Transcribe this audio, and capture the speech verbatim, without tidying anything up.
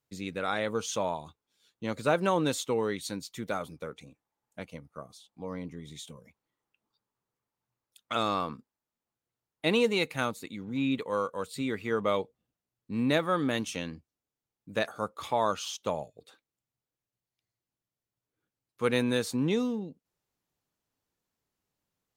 that I ever saw, you know, because I've known this story since two thousand thirteen. I came across Lori Andrees's story. Um, any of the accounts that you read or or see or hear about never mention that her car stalled. But in this new